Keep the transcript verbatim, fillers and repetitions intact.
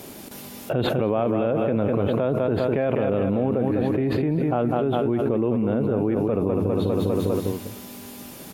És probable que en el costat esquerre del mur existissin altres vuit columnes avui perdudes.